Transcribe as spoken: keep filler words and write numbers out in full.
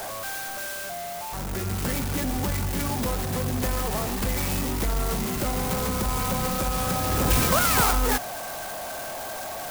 I've been drinking way too much, but now I think I'm done.